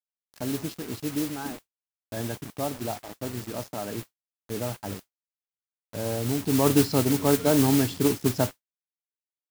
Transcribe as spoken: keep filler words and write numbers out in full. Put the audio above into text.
خلي في شيء جديد معاك، يعني لكن كارد لا، كارد مش بيأثر على ايه؟ الاداره الحاليه. آه ممكن برضه يستخدموا كارد ده ان هم يشتروا اصول ثابته.